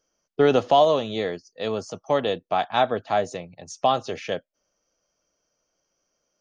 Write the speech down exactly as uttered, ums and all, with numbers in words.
Through the following years, it was supported by advertising and sponsorship.